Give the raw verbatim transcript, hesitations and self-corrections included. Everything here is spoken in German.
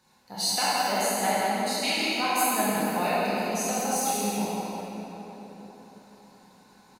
Das Stadtfest sei ein mit stetig wachsendem Erfolg der Christopher Street Walk.